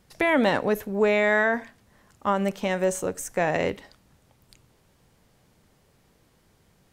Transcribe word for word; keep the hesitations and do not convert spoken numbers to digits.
Experiment with where on the canvas looks good.